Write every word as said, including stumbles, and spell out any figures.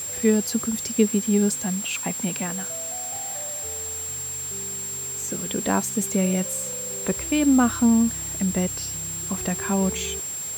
für zukünftige Videos, dann schreib mir gerne. So, du darfst es dir jetzt bequem machen, im Bett, auf der Couch,